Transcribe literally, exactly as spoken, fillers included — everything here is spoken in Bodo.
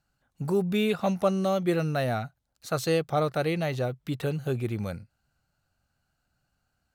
गुब्बी हम्पन्ना वीरन्नाया सासे भारतारि नायजाब बिथोन होगिरिमोन।